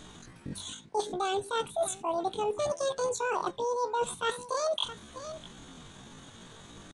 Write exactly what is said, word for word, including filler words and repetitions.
If done successfully, the company can enjoy a period of sustained